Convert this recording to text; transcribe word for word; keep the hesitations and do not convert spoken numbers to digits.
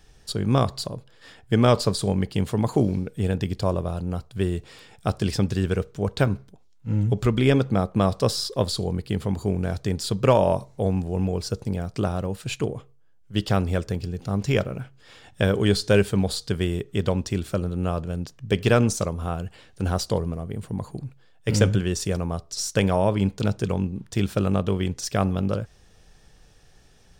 så vi möts av. Vi möts av så mycket information i den digitala världen att, vi, att det liksom driver upp vårt tempo. Mm. Och problemet med att mötas av så mycket information är att det inte är så bra om vår målsättning är att lära och förstå. Vi kan helt enkelt inte hantera det. Eh, och just därför måste vi i de tillfällen det är nödvändigt begränsa de här, den här stormen av information. Exempelvis mm. genom att stänga av internet i de tillfällena då vi inte ska använda det.